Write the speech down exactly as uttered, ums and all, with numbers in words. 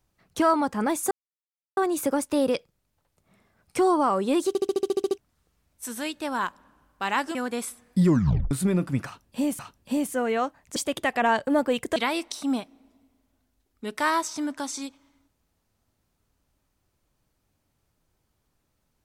今日も楽しそうに過ごしている。今日はお遊戯。続いてはバラグ用です。いよいよ娘の組か。兵装兵装よ。してきたからうまくいくと。白雪姫。昔々